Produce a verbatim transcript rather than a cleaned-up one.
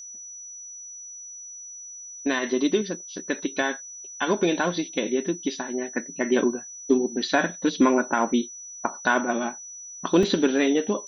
Nah, jadi tuh set- set- ketika aku pengen tahu sih kayak dia tuh kisahnya ketika dia udah tumbuh besar terus mengetahui fakta bahwa aku ini sebenarnya tuh